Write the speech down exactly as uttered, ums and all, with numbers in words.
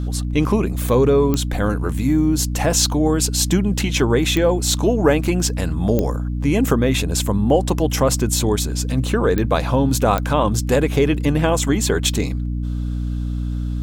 including photos, parent reviews, test scores, student-teacher ratio, school rankings, and more. The information is from multiple trusted sources and curated by Homes dot com's dedicated in-house research team.